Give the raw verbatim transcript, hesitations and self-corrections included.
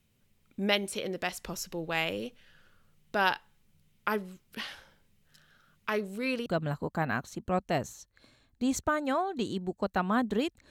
meant it in the best possible way, but I I really juga melakukan aksi protes. Di Spanyol, di ibu kota Madrid,